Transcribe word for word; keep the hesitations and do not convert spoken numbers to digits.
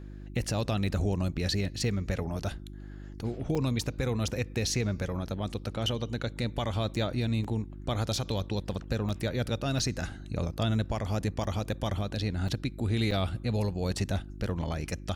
et sä ota niitä huonoimpia siemenperunoita, huonoimmista perunoista ettei siemenperunoita, vaan totta kai sä otat ne kaikkein parhaat ja, ja niin kuin parhaita satoa tuottavat perunat ja jatkat aina sitä. Ja otat aina ne parhaat ja parhaat ja parhaat ja siinähän se pikkuhiljaa evolvoit sitä perunalajiketta